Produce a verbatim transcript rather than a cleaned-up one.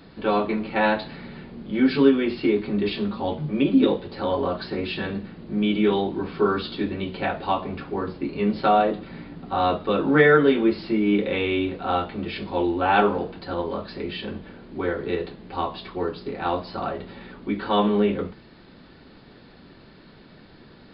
Dog and cat, usually we see a condition called medial patella luxation. Medial refers to the kneecap popping towards the inside, uh, but rarely we see a uh, condition called lateral patella luxation, where it pops towards the outside. We commonly